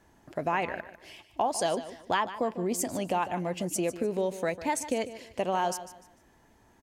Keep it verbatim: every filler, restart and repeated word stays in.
provider. Also, LabCorp recently got emergency approval for a test kit that allows